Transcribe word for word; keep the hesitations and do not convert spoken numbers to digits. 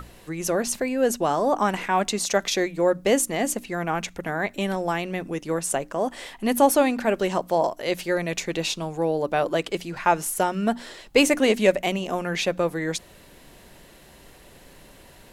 resource for you as well on how to structure your business if you're an entrepreneur in alignment with your cycle. And it's also incredibly helpful if you're in a traditional role about like if you have some, basically if you have any ownership over your